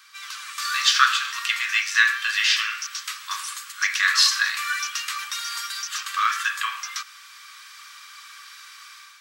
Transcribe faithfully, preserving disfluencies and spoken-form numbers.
The instructions will give you the exact position of the gas stay for both the door